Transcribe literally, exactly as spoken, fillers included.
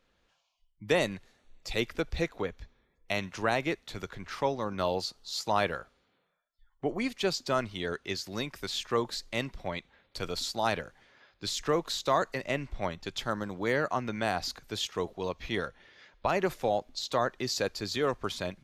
Then, take the pick whip and drag it to the controller nulls slider. What we've just done here is link the strokes endpoint to the slider. The stroke start and end point determine where on the mask the stroke will appear. By default, start is set to zero percent